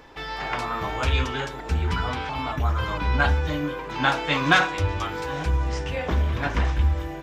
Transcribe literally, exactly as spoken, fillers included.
I want to know where you live or where you come from. I want to know nothing, nothing, nothing. You understand? You're scared, man. Nothing.